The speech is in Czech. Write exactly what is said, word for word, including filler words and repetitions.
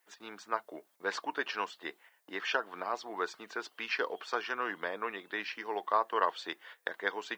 ním znaku. Ve skutečnosti je však v názvu vesnice spíše obsaženo jméno někdejšího lokátora vsi, jakéhosi